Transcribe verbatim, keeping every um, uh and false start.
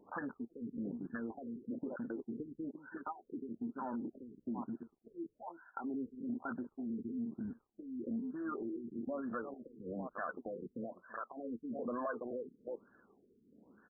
看出这个我们在后面不断的重新知道这个知道的这个就是他们就是他的父母的意思，所以 and there is very very important about the whole thing. I don't think what the right of